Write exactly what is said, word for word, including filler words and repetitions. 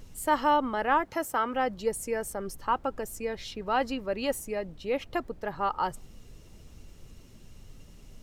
सः मराठसाम्राज्यस्य संस्थापकस्य शिवाजीवर्यस्य ज्येष्ठपुत्रः आसीत्।